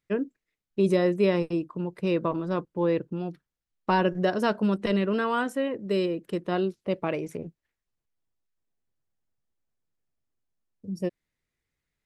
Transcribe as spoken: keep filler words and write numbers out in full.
y ya desde ahí como que vamos a poder como parda, o sea, como tener una base de qué tal te parece. Entonces,